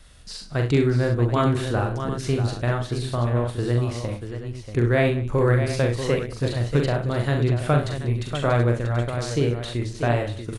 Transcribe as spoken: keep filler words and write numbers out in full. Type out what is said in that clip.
I do remember one flood that seems about as far off as anything, the rain pouring so thick that I put out my hand in front of me to try whether I could see it through the veil of the